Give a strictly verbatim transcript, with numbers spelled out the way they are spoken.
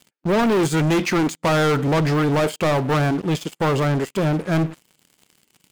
One is a nature-inspired luxury lifestyle brand, at least as far as I understand, and